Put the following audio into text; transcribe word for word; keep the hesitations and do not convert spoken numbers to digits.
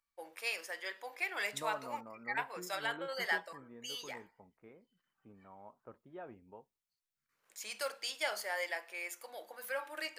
¿Ponqué? O sea, yo el ponqué no le echo No, no, atún. no, ¿Qué no lo carajo? estoy, Estoy no lo hablando de estoy la confundiendo con tortilla. el ponqué, sino tortilla Bimbo. Sí, tortilla, o sea, de la que es como, como si fuera un burrito.